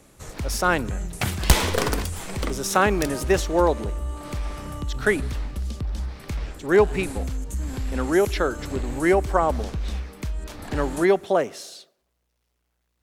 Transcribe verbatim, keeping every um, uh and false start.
assignment. His assignment is this worldly. It's Crete. It's real people in a real church with real problems in a real place.